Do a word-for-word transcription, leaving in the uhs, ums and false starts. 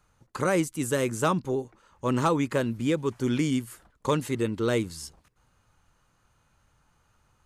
Christ is an example on how we can be able to live confident lives.